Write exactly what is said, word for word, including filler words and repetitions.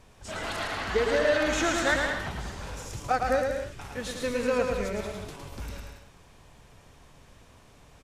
Geceleri üşürsek bakın üstümüze atıyoruz.